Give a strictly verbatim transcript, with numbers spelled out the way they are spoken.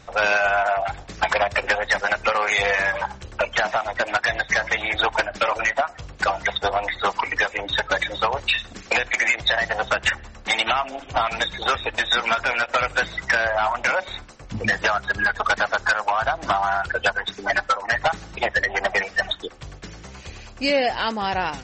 በሀገር አቀፍ ደረጃ በነበረው የእርዳታ መጠን መቀነስ ጋር ተያይዞ ከነበረው ሁኔታ እስካሁን ድረስ በመንግስት በኩል ድጋፍ የሚሰጣቸው ሰዎች ሁለት ጊዜ ብቻ ነው የደረሳቸው። ሚኒማም አምስት ዙር ስድስት ዙር መቅረብ ነበረበት እስካሁን ድረስ። ስለዚህ አሁን ስምነቱ ከተፈጠረ በኋላም ከዛ በፊት የነበረው ሁኔታ የተለየ ነገር የለም። የአማራ